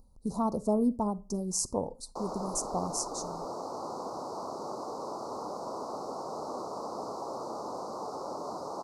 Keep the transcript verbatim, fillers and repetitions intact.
He had a very bad day's sport with the West Bar section.